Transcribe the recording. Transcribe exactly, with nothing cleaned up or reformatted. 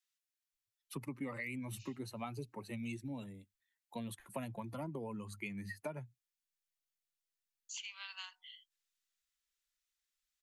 su propio reino, sus propios avances por sí mismo, eh, con los que fuera encontrando o los que necesitara. Sí, verdad.